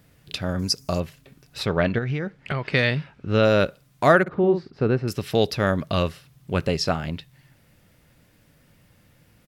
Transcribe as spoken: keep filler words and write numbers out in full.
terms of surrender here. Okay. The articles, so this is the full term of what they signed.